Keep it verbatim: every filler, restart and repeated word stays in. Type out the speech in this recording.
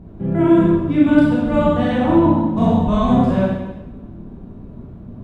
You must have brought that home, home, home.